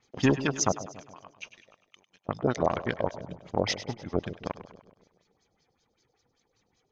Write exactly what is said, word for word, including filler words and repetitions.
Kirche Sankt an der Lage auf einen Vorsprung über dem Dorf.